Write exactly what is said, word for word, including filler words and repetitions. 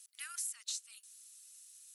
No such thing.